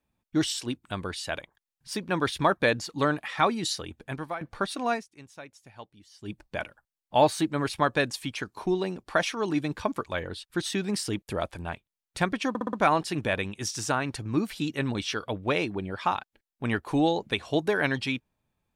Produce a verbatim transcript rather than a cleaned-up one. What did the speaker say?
Your Sleep Number setting. Sleep Number smart beds learn how you sleep and provide personalized insights to help you sleep better. All Sleep Number smart beds feature cooling, pressure-relieving comfort layers for soothing sleep throughout the night. Temperature-balancing bedding is designed to move heat and moisture away when you're hot. When you're cool, they hold their energy